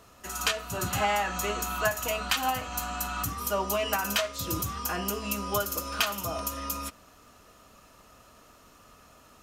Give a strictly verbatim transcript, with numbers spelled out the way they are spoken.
Excessive habits I can't cut. So when I met you, I knew you was a come up.